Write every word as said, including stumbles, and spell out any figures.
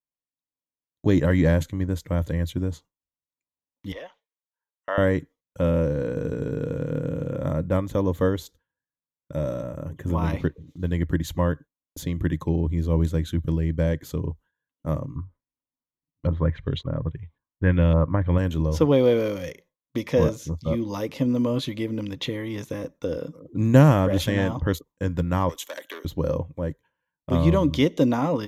Wait, are you asking me this? Do I have to answer this? Yeah. All right. Uh, uh Donatello first. Uh, because the nigga, the nigga pretty smart, seemed pretty cool. He's always like super laid back, so um, that's like his personality. Then uh, Michelangelo. So wait, wait, wait, wait. Because what? you like him the most, you're giving him the cherry. Is that the nah? I'm just saying, pers- and the knowledge factor as well. Like, but um, you don't get the knowledge.